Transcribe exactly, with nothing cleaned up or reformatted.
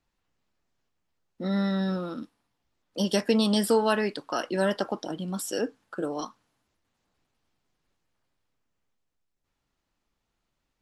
うーん。え、逆に寝相悪いとか言われたことあります黒は？